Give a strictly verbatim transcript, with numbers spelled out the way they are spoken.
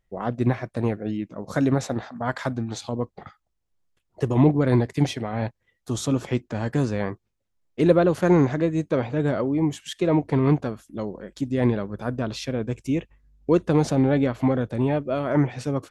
وعدي الناحية التانية بعيد، أو خلي مثلا معاك حد من أصحابك تبقى مجبر إنك تمشي معاه توصله في حتة هكذا يعني. إلا بقى لو فعلا الحاجة دي أنت محتاجها أوي، مش مشكلة، ممكن وأنت في- لو أكيد يعني لو بتعدي على الشارع ده كتير وأنت مثلا راجع في مرة تانية، بقى اعمل حسابك